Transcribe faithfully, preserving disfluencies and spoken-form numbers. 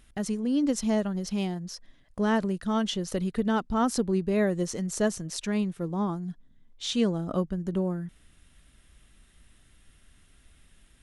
as he leaned his head on his hands, gladly conscious that he could not possibly bear this incessant strain for long. Sheila opened the door.